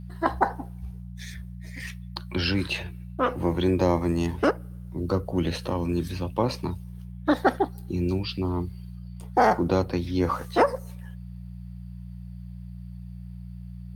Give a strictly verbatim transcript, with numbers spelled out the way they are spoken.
жить во Вриндаване, в Гокуле стало небезопасно, и нужно куда-то ехать.